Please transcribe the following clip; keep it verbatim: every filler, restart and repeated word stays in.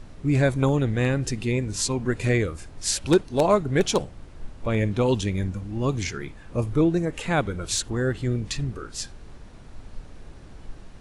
We have known a man to gain the sobriquet of Split Log Mitchell by indulging in the luxury of building a cabin of square-hewn timbers.